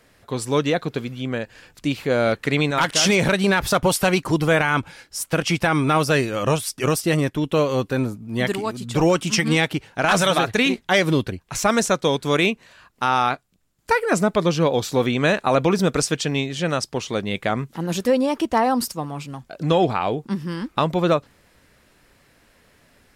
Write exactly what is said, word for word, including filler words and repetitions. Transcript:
Ako zlodej, ako to vidíme v tých uh, kriminálkach. Akčný hrdina sa postaví ku dverám, strčí tam naozaj, roz, roztiahne túto ten nejaký drôtiček, drôtiček mm-hmm. nejaký, raz, raz, raz, tri a je vnútri. A same sa to otvorí a tak nás napadlo, že ho oslovíme, ale boli sme presvedčení, že nás pošle niekam. Áno, že to je nejaké tajomstvo možno. Know-how. Uh-huh. A on povedal,